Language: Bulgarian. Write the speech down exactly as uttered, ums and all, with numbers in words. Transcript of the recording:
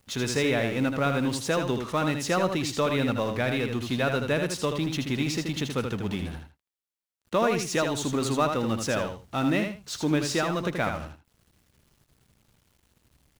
чрез Ей Ай е направено с цел да обхване цялата история на България до хиляда деветстотин четиридесет и четвърта година. То е изцяло с образователна цел, а не с комерциална такава.